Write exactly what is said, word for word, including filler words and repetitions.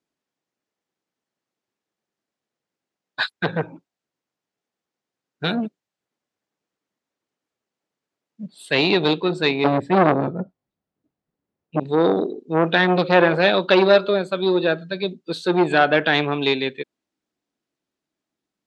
हाँ। सही है, बिल्कुल सही है, ऐसे ही होगा था। वो वो टाइम तो ख़ैर ऐसा है और कई बार तो ऐसा भी हो जाता था कि उससे भी ज़्यादा टाइम हम ले लेते